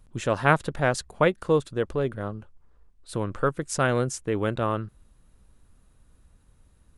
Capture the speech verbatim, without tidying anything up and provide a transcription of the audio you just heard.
We shall have to pass quite close to their playground." So in perfect silence they went on.